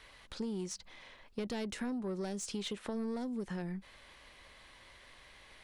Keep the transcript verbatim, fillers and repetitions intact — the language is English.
Pleased, yet I trembled lest he should fall in love with her.